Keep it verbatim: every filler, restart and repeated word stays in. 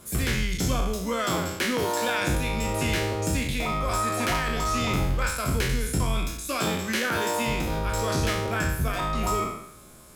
See, bubble world, no class dignity, seeking positive energy. Rasta focus on solid reality. I crush your bad fight, evil